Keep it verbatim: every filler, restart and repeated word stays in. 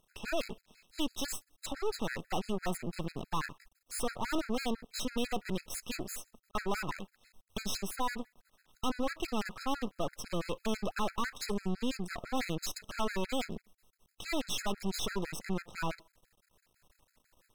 hey, he just told her that he wasn't giving it back. So Anna Lynn, she made up an excuse, a lie, and she said, I'm working on a comic book today, and I actually need the orange to color in. Kay shrugged his shoulders and replied,